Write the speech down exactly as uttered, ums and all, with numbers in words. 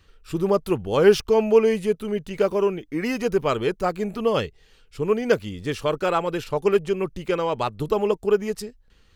শুধুমাত্র বয়স কম বলেই যে তুমি টিকাকরণ এড়িয়ে যেতে পারবে তা কিন্তু নয়। শোনোনি নাকি যে সরকার আমাদের সকলের জন্য টিকা নেওয়া বাধ্যতামূলক করে দিয়েছে?